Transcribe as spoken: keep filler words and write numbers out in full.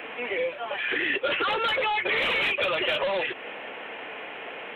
Oh my god, I feel like at home.